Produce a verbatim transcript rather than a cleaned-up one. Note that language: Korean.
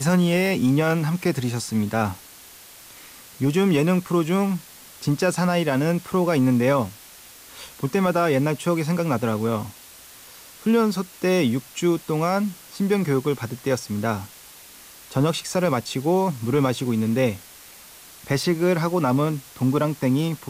이선희의 이 년 함께 들으셨습니다. 요즘 예능 프로 중 진짜 사나이라는 프로가 있는데요. 볼 때마다 옛날 추억이 생각나더라고요. 훈련소 때 육 주 동안 신병 교육을 받을 때였습니다. 저녁 식사를 마치고 물을 마시고 있는데 배식을 하고 남은 동그랑땡이